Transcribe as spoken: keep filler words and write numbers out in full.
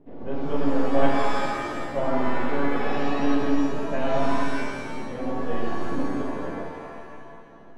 This building reflects from the town, the town, and the state.